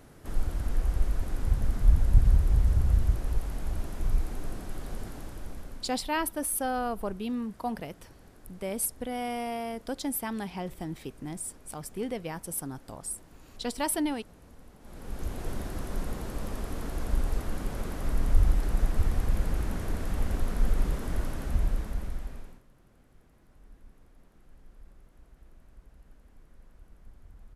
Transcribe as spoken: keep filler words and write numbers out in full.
Și aș vrea astăzi să vorbim concret despre tot ce înseamnă health and fitness sau stil de viață sănătos. Și aș vrea să ne uităm